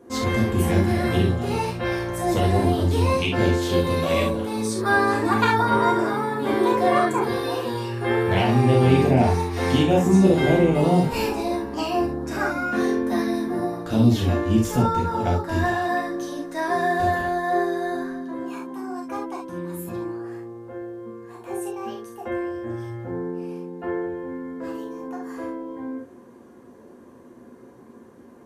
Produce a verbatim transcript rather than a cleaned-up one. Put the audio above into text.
期待给他的朋友的，在路当中一个吃的那样的。何でもいいから気が済んだら帰れよな。彼女はいつだって笑っていた。